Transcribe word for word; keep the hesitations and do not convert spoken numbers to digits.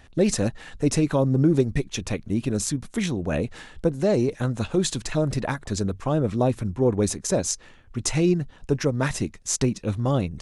Later, they take on the moving picture technique in a superficial way, but they, and the host of talented actors in the prime of life and Broadway success, retain the dramatic state of mind.